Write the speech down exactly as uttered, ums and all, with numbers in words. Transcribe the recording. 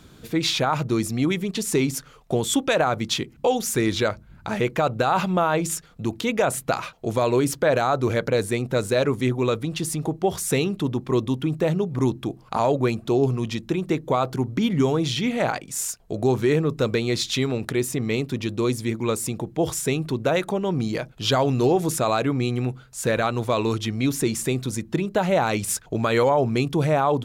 Fechar dois mil e vinte e seis com superávit, ou seja, arrecadar mais do que gastar. O valor esperado representa zero vírgula vinte e cinco por cento do Produto Interno Bruto, algo em torno de trinta e quatro bilhões de reais. O governo também estima um crescimento de dois vírgula cinco por cento da economia. Já o novo salário mínimo será no valor de mil seiscentos e trinta reais, o maior aumento real